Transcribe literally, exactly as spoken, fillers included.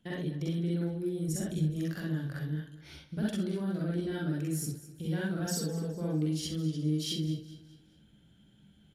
eddembe n'obuyinza ebyenkanankana batondebwa nga balina amagezi era nga basobola okwawula ekirungi n'ekibi.